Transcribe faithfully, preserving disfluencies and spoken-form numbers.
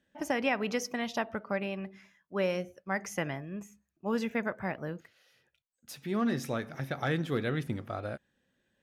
Episode, yeah, we just finished up recording with Mark Simmons. What was your favorite part, Luke? To be honest, like I th- I enjoyed everything about it.